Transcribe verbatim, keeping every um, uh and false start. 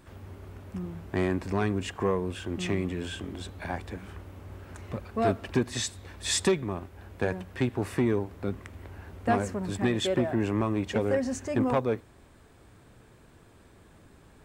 Mm. And the language grows and changes mm. and is active. But well, the, the, the stigma that yeah. people feel that That's my, what I'm there's native speakers at. among each if other in public